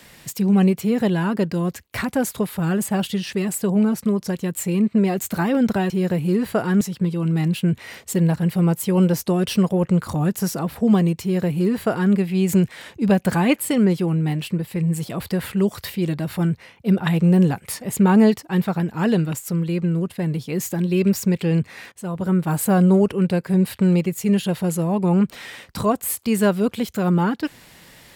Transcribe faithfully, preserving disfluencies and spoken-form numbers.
Ist die humanitäre Lage dort katastrophal. Es herrscht die schwerste Hungersnot seit Jahrzehnten. Mehr als dreiunddreißig Hilfe an sich Millionen Menschen sind nach Informationen des Deutschen Roten Kreuzes auf humanitäre Hilfe angewiesen. Über dreizehn Millionen Menschen befinden sich auf der Flucht, viele davon im eigenen Land. Es mangelt einfach an allem, was zum Leben notwendig ist, an Lebensmitteln, sauberem Wasser, Notunterkünften, medizinischer Versorgung. Trotz dieser wirklich dramatischen